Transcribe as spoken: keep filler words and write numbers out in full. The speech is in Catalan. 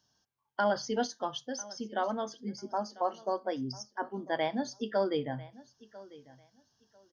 A les seves costes s'hi troben els principals ports del país, a Puntarenas i Caldera.